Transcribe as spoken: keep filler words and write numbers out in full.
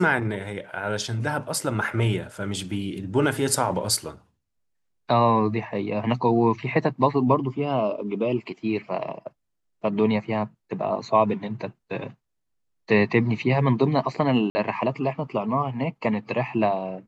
اسمع ان هي علشان دهب اصلا محمية، فمش بي البنا فيها صعب اصلا. اه دي حقيقة هناك، وفي حتت برضه برضه فيها جبال كتير، ف- فالدنيا فيها بتبقى صعب إن أنت ت- تبني فيها. من ضمن أصلا الرحلات اللي احنا طلعناها هناك كانت رحلة